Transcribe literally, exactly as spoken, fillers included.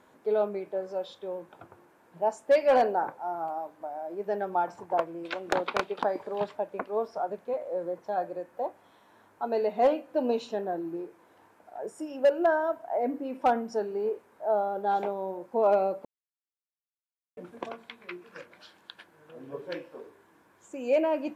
Kilometres ಅಷ್ಟು ರಸ್ತೆಗಳನ್ನು ಇದನ್ನು ಮಾಡಿಸಿದ್ದಾಗಲಿ ಒಂದು twenty five crores thirty crores ಅದಕ್ಕೆ ವೆಚ್ಚ ಆಗಿರುತ್ತೆ. ಆಮೇಲೆ ಹೆಲ್ತ್ ಮಿಷನಲ್ಲಿ ಸಿ ಇವೆಲ್ಲ ಎಂ ಪಿ ಫಂಡ್ಸಲ್ಲಿ ನಾನು ಸಿ ಏನಾಗಿತ್ತು